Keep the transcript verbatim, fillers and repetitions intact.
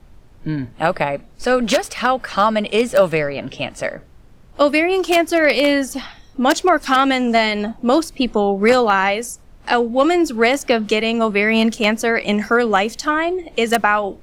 Mm, okay. So just how common is ovarian cancer? Ovarian cancer is much more common than most people realize. A woman's risk of getting ovarian cancer in her lifetime is about